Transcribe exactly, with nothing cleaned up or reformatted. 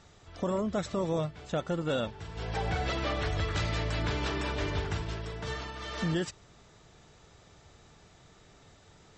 qurolni tashlashga chaqirdi.